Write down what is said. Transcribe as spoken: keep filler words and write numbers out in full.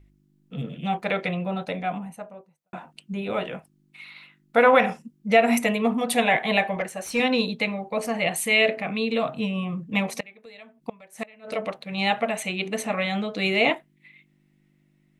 Mm, No creo que ninguno tengamos esa protesta, digo yo. Pero bueno, ya nos extendimos mucho en la, en la conversación y, y tengo cosas de hacer, Camilo, y me gustaría que pudiéramos conversar en otra oportunidad para seguir desarrollando tu idea.